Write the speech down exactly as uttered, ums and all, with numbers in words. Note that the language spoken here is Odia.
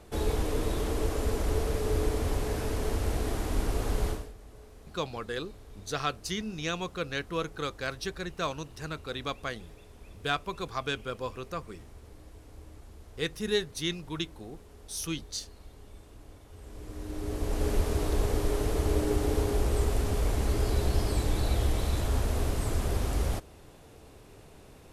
ଏକ ମଡେଲ ଯାହା ଜିନ୍ ନିୟାମକ ନେଟୱାର୍କର କାର୍ଯ୍ୟକାରିତା ଅନୁଧ୍ୟାନ କରିବା ପାଇଁ ବ୍ୟାପକ ଭାବେ ବ୍ୟବହୃତ ହୁଏ। ଏଥିରେ ଜିନ୍ ଗୁଡ଼ିକୁ ସୁଇଚ୍